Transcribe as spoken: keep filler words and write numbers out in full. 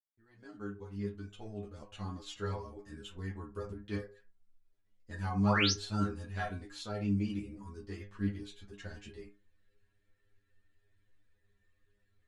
He remembered what he had been told about Tom Ostrello and his wayward brother Dick, and how mother and son had had an exciting meeting on the day previous to the tragedy.